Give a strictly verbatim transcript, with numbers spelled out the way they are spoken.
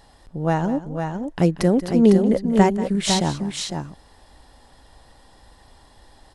Well, well, I don't I mean don't that, that you shall. That you shall.